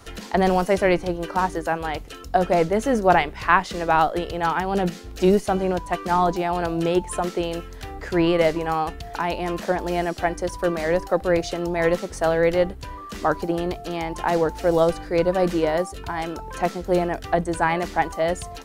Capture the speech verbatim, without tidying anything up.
And then once I started taking classes, I'm like, okay, this is what I'm passionate about. You know, I want to do something with technology. I want to make something creative. You know, I am currently an apprentice for Meredith Corporation, Meredith Accelerated Marketing, and I work for Lowe's Creative Ideas. I'm technically an, a design apprentice.